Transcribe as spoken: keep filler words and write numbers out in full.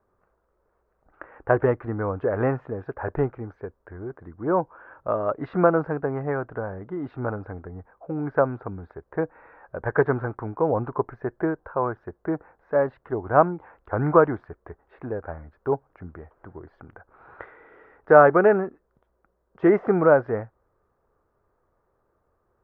달팽이 크림의 원조 엘렌실에서 달팽이 크림 세트 드리고요. 어, 이십만 원 상당의 헤어드라이기, 이십만 원 상당의 홍삼 선물 세트, 백화점 상품권 원두커피 세트, 타월 세트, 쌀 십 킬로그램, 견과류 세트, 실내 방향지도 준비해 두고 있습니다. 자, 이번에는 제이슨 무라즈의